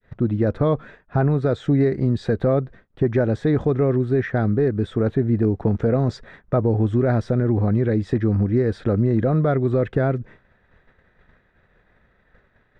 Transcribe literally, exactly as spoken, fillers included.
محدودیت‌ها هنوز از سوی این ستاد که جلسه خود را روز شنبه به صورت ویدئو کنفرانس و با حضور حسن روحانی رئیس جمهوری اسلامی ایران برگزار کرد،